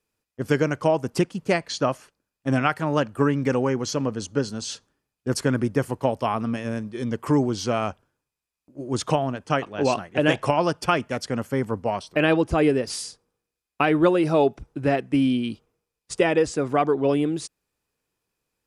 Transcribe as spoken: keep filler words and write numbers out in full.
If they're going to call the ticky-tack stuff, and they're not going to let Green get away with some of his business, that's going to be difficult on them. And, and the crew was uh, was calling it tight last well, night. If and they I, call it tight, that's going to favor Boston. And I will tell you this. I really hope that the status of Robert Williams